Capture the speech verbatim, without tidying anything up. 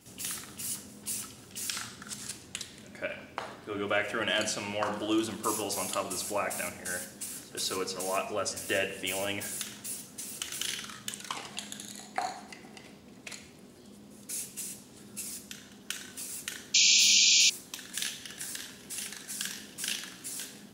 Okay, we'll go back through and add some more blues and purples on top of this black down here, just so it's a lot less dead feeling.